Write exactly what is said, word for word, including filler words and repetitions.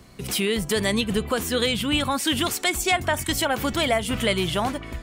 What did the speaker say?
Tueuse donne à Nick de quoi se réjouir en ce jour spécial parce que sur la photo, elle ajoute la légende